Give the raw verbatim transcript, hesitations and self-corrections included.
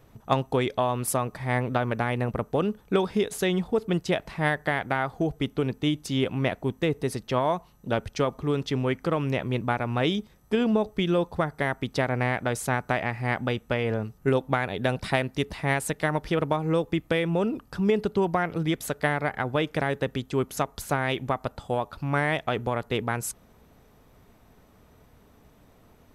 អង្គុយអមសងខាងដោយម្ដាយនិងប្រពន្ធលោកហៀកសេងហួតបញ្ជាក់ថាការដើរហួសពីទូនាទីជាមគ្គុទ្ទេសក៍ទេសចរដោយភ្ជាប់ខ្លួនជាមួយក្រុមអ្នកមានបារមីគឺមកពីលោកខ្វះការពិចារណាដោយសារតែអាហារបីពេលលោកបានឲ្យដឹងថែមទៀតថាសកម្មភាពរបស់លោកពីពេលមុនគ្មានទទួលបានលៀបសក្ការៈអ្វីក្រៅតែពីជួយផ្សព្វផ្សាយវប្បធម៌ខ្មែរឲ្យបរទេសបាន